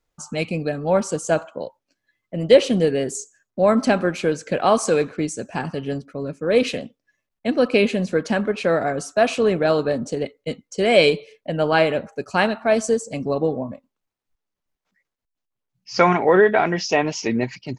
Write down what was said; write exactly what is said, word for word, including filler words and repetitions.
making them more susceptible. In addition to this, warm temperatures could also increase the pathogen's proliferation. Implications for temperature are especially relevant today in the light of the climate crisis and global warming. So in order to understand the significance